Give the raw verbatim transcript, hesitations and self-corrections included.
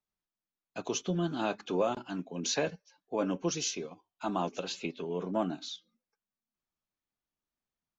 Acostumen a actuar en concert o en oposició amb altres fitohormones.